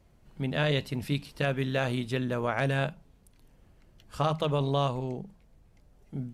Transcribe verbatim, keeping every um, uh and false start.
من آية في كتاب الله جل وعلا خاطب الله